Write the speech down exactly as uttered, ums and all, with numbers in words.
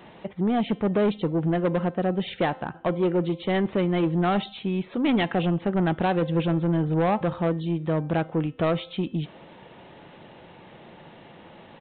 Zmienia się podejście głównego bohatera do świata. Od jego dziecięcej naiwności i sumienia każącego naprawiać wyrządzone zło dochodzi do braku litości i